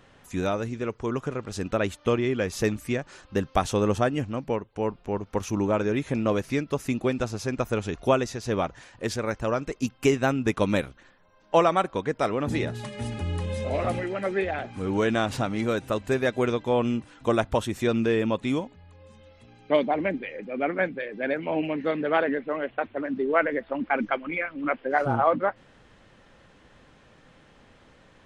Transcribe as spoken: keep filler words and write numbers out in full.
ciudades y de los pueblos que representa la historia y la esencia del paso de los años, ¿no? Por, por, por, por su lugar de origen. Novecientos cincuenta sesenta cero seis. ¿Cuál es ese bar, ese restaurante y qué dan de comer? Hola Marco, ¿qué tal? Buenos días. Hola, muy buenos días. Muy buenas, amigos. ¿Está usted de acuerdo con, con la exposición de motivo? Totalmente, totalmente. Tenemos un montón de bares que son exactamente iguales, que son calcamonías, unas pegadas a otras.